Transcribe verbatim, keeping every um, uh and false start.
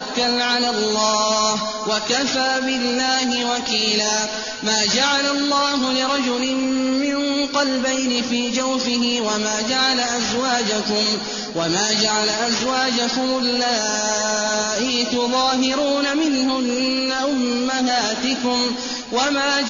توكل على الله وكفى بالله وكيلا ما جعل الله لرجل من قلبين في جوفه وما جعل أزواجكم وما جعل أزواجكم اللائي تظاهرون منهن أمهاتكم وما